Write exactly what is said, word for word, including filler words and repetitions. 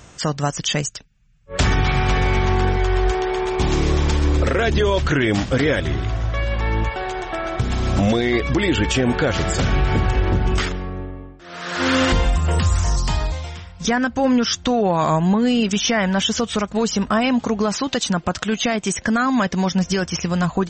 пятьсот двадцать шесть. Радио Крым Реалии. Мы ближе, чем кажется. Я напомню, что мы вещаем на шестьсот сорок восемь эй эм круглосуточно. Подключайтесь к нам. Это можно сделать, если вы находитесь